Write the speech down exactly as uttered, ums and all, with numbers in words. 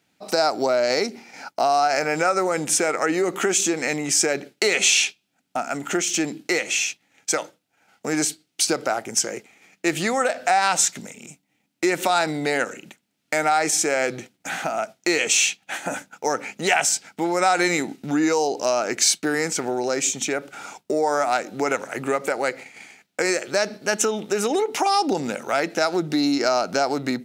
that way. Uh, and another one said, are you a Christian? And he said, ish. Uh, I'm Christian-ish. So let me just step back and say, if you were to ask me if I'm married, and I said, uh, ish, or yes, but without any real uh, experience of a relationship, or I, whatever, I grew up that way, that, that's a, there's a little problem there, right? That would be, uh, that would be